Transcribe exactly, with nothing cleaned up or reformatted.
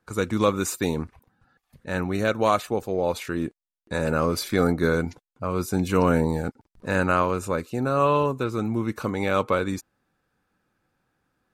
because I do love this theme. And we had watched Wolf of Wall Street, and I was feeling good. I was enjoying it. And I was like, you know, there's a movie coming out by these